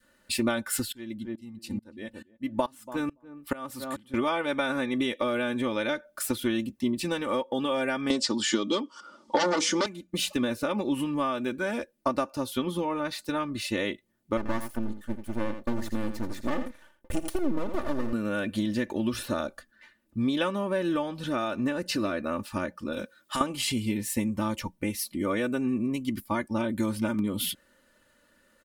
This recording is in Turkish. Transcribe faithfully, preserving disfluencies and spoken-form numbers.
İşte ben kısa süreli gittiğim için tabii bir baskın Fransız kültürü var ve ben hani bir öğrenci olarak kısa süreli gittiğim için hani onu öğrenmeye çalışıyordum. O hoşuma gitmişti mesela ama uzun vadede adaptasyonu zorlaştıran bir şey. Böyle baskın bir kültüre alışmaya çalışmak. Peki moda alanına gelecek olursak Milano ve Londra ne açılardan farklı? Hangi şehir seni daha çok besliyor ya da ne gibi farklar gözlemliyorsun?